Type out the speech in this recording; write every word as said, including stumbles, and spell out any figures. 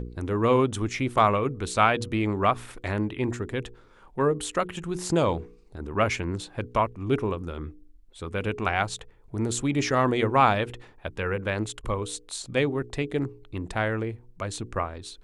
and the roads which he followed, besides being rough and intricate, were obstructed with snow, and the Russians had thought little of them, so that at last, when the Swedish army arrived at their advanced posts, they were taken entirely by surprise.